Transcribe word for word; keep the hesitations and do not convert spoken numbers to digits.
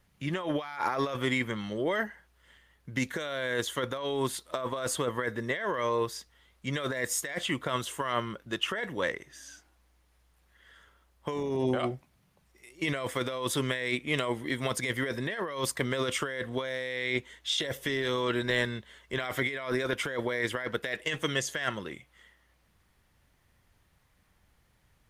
You know why I love it even more? Because for those of us who have read the Narrows, you know that statue comes from the Treadways, who, yeah. you know, for those who may, you know, once again, if you read the Narrows, Camilla Treadway, Sheffield, and then, you know, I forget all the other Treadways, right? But that infamous family.